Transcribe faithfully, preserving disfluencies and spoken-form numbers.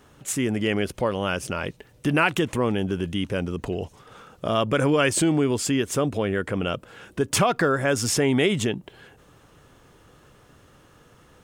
see in the game against Portland last night. Did not get thrown into the deep end of the pool. Uh, but who I assume we will see at some point here coming up. The Tucker has the same agent.